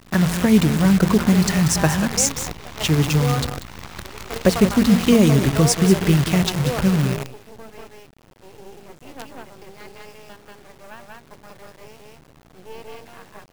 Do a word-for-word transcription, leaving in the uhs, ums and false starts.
"I'm afraid you've rung a good many times, perhaps," she rejoined. "But we couldn't hear you because we had been catching the pony."